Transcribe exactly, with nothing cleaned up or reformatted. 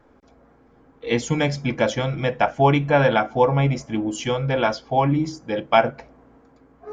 Es una explicación metafórica de la forma y distribución de las "folies" del parque.